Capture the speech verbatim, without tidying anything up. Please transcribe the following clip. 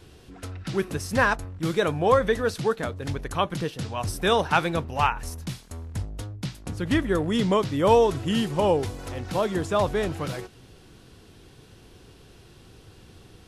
With the Snap, you'll get a more vigorous workout than with the competition while still having a blast. So give your Wiimote the old heave-ho and plug yourself in for the